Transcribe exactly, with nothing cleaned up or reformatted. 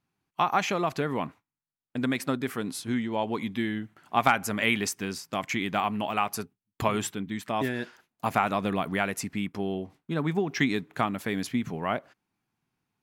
I, I show love to everyone. And it makes no difference who you are, what you do. I've had some A-listers that I've treated that I'm not allowed to post and do stuff. Yeah, yeah. I've had other like reality people. You know, we've all treated kind of famous people, right?